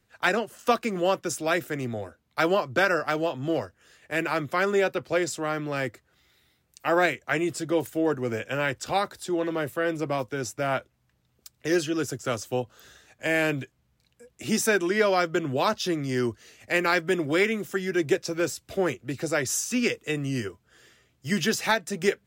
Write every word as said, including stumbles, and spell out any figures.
I don't fucking want this life anymore. I want better. I want more. And I'm finally at the place where I'm like, all right, I need to go forward with it. And I talked to one of my friends about this that is really successful. And he said, Leo, I've been watching you and I've been waiting for you to get to this point because I see it in you. You just had to get